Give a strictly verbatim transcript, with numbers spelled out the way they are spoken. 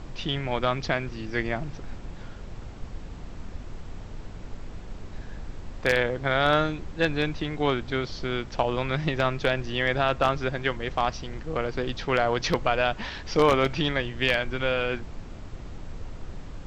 听某张专辑这个样子。对，可能认真听过的就是草东的那张专辑，因为他当时很久没发新歌了，所以一出来我就把它所有都听了一遍，真的